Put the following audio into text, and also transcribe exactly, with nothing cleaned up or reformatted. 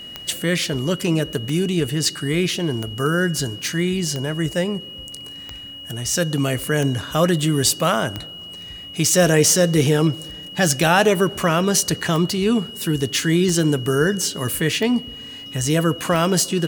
fish and looking at the beauty of his creation and the birds and trees and everything. And I said to my friend, "How did you respond?" He said, I said to him, "Has God ever promised to come to you through the trees and the birds or fishing? Has he ever promised you the